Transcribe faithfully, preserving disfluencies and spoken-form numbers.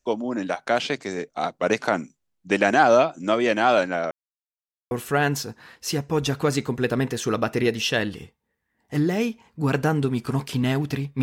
común en las calles que aparezcan de la nada, no había nada en la... Franz si appoggia quasi completamente sulla batteria di Shelley e lei, guardandomi con occhi neutri,